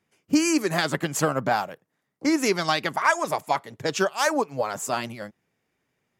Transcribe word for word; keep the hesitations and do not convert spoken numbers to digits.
He even has a concern about it. He's even like, if I was a fucking pitcher, I wouldn't want to sign here.